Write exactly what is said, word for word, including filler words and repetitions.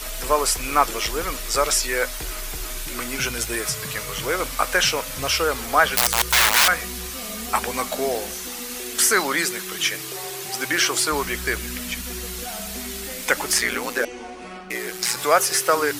здавалось надважливим, зараз є, мені вже не здається таким важливим, а те, що на що я майже не звертаю уваги, або на кого, в силу різних причин, здебільшого в силу об'єктивних причин. Так оці люди в ситуації стали